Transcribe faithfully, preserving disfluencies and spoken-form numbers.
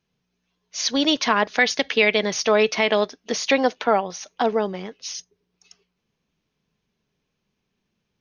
Sweeney Todd first appeared in a story titled "The String of Pearls: A Romance".